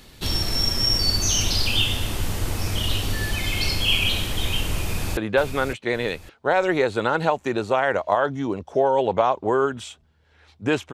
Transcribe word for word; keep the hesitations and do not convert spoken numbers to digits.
That he doesn't understand anything. Rather, he has an unhealthy desire to argue and quarrel about words. This